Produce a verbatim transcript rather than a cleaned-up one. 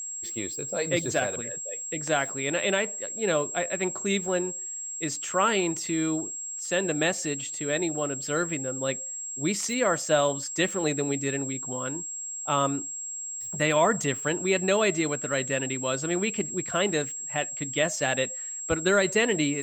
excuse. The Titans exactly. just had a bad day. Exactly. And, and I, you know, I, I think Cleveland is trying to send a message to anyone observing them. Like, we see ourselves differently than we did in week one. Um, they are different. We had no idea what their identity was. I mean, we could, we kind of had, could guess at it, but their identity